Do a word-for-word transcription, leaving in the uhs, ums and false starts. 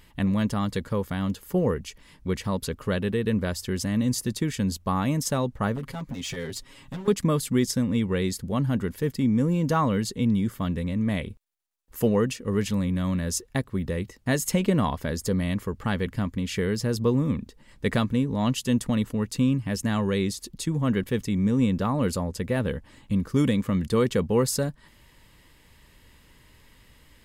and went on to co-found Forge, which helps accredited investors and institutions buy and sell private company shares, and which most recently raised one hundred fifty million dollars in new funding in May. Forge, originally known as Equidate, has taken off as demand for private company shares has ballooned. The company, launched in twenty fourteen, has now raised two hundred fifty million dollars altogether, including from Deutsche Börse,